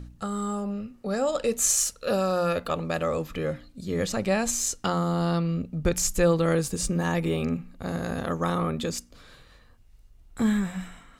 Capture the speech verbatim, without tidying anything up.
Um, well, it's uh, gotten better over the years, I guess. Um, but still, there is this nagging uh, around. Just uh,